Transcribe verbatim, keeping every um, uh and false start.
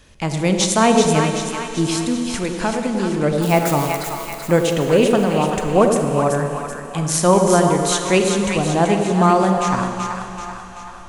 As Wrench sighted him, he stooped to recover the needler he had dropped, lurched away from the rock towards the water, and so blundered straight into another Umalan trout.